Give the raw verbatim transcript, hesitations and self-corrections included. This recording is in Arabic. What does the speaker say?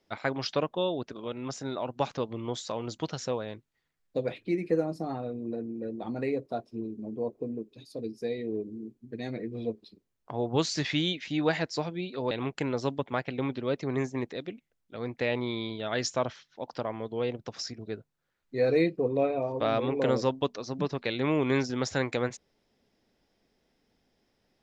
حاجة مشتركة، وتبقى مثلا الأرباح تبقى بالنص أو نظبطها سوا يعني. طب احكي لي كده مثلا على ال- ال- العملية بتاعت الموضوع كله بتحصل ازاي وبنعمل ايه بالظبط؟ هو بص، في في واحد صاحبي هو يعني ممكن نظبط معاك اليوم دلوقتي وننزل نتقابل، لو انت يعني عايز تعرف اكتر عن الموضوع يعني بتفاصيل وكده. يا ريت والله اقعد فممكن والله. اظبط اظبط واكلمه وننزل مثلا كمان